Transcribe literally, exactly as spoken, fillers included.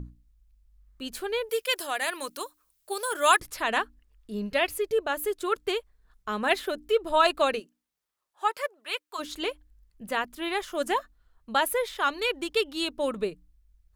পিছনের দিকে ধরার মতো কোনও রড ছাড়া ইন্টার সিটি বাসে চড়তে আমার সত্যিই ভয় করে। হঠাৎ ব্রেক কষলে যাত্রীরা সোজা বাসের সামনের দিকে গিয়ে পড়বে।